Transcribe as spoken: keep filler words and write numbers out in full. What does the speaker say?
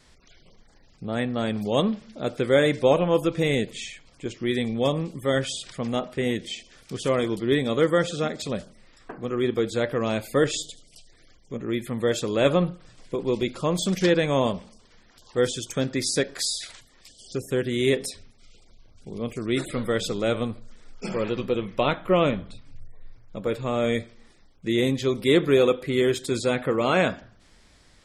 nine ninety-one, at the very bottom of the page. Just reading one verse from that page. Oh, sorry, we'll be reading other verses actually. I'm going to read about Zechariah first. I'm going to read from verse eleven, but we'll be concentrating on verses twenty-six to thirty-eight. We want to read from verse eleven for a little bit of background about how the angel Gabriel appears to Zechariah